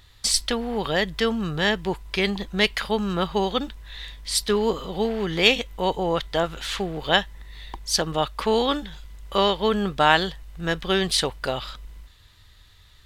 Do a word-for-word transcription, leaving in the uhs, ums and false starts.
Store, dumme bukken med krumme horn sto rolig og åt av fôret, som var korn og rundball med brunsukker.